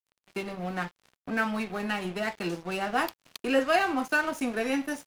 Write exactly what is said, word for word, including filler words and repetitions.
tienen una, una muy buena idea que les voy a dar. Y les voy a mostrar los ingredientes